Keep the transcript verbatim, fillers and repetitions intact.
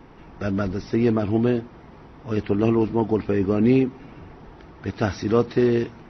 در مدرسه مرحوم آیت الله العظمی گلپایگانی به تحصیلات